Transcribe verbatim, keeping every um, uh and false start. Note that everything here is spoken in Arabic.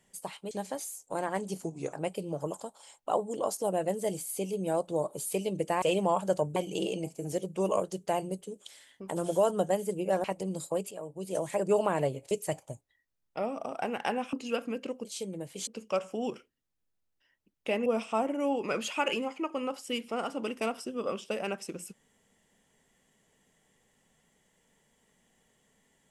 استحملت نفس وانا عندي فوبيا اماكن مغلقه. واول اصلا ما بنزل السلم يا عضوة السلم بتاع تاني مع واحده، طب ايه انك تنزلي الدور الارضي بتاع المترو؟ انا مجرد ما بنزل بيبقى حد من اخواتي او جوزي او حاجه بيغمى عليا، بقيت ساكته. اه اه انا انا كنتش بقى في مترو، كنت مش ان مفيش. في كارفور. كان حر و... مش حر يعني، احنا كنا في صيف، فانا اصلا بقولك انا في صيف ببقى مش طايقه نفسي، بس